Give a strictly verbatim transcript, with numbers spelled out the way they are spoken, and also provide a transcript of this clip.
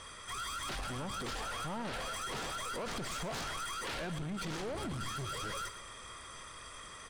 What the fuck? What the fuck? Er bringt ihn um!